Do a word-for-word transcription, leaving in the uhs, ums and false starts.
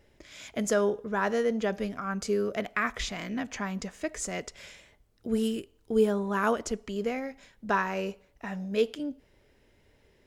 And so rather than jumping onto an action of trying to fix it, we we allow it to be there by uh, making